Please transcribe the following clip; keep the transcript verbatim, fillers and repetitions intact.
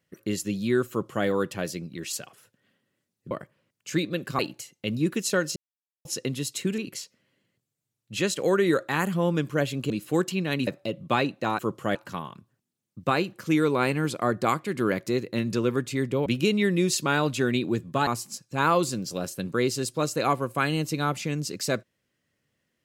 is the year for prioritizing yourself. Treatment costs, and you could start seeing in just two weeks. Just order your at-home impression kit, fourteen ninety-five at Byte dot for dot com. Byte clear liners are doctor-directed and delivered to your door. Begin your new smile journey with Byte. Costs thousands less than braces, plus they offer financing options, except